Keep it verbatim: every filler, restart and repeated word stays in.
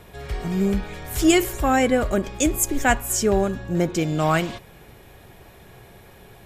Und nun viel Freude und Inspiration mit den neuen